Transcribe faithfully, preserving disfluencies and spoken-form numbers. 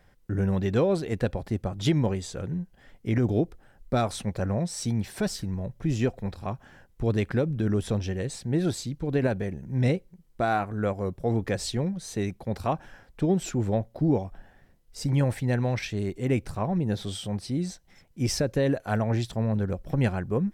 Le nom des Doors est apporté par Jim Morrison et le groupe, par son talent, signe facilement plusieurs contrats pour des clubs de Los Angeles, mais aussi pour des labels. Mais, par leur provocation, ces contrats tournent souvent court. Signant finalement chez Elektra en dix-neuf cent soixante-six, ils s'attellent à l'enregistrement de leur premier album,